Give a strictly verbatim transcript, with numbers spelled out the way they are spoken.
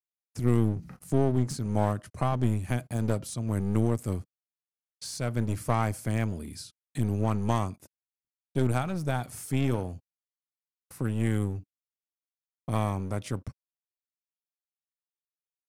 through four weeks in March, probably ha- end up somewhere north of seventy-five families in one month. Dude, how does that feel for you? Um, that you're